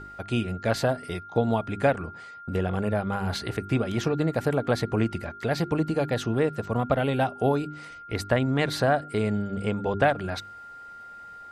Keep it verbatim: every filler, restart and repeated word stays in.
aquí en casa eh, cómo aplicarlo de la manera más efectiva, y eso lo tiene que hacer la clase política. Clase política que a su vez, de forma paralela, hoy está inmersa en, en votar las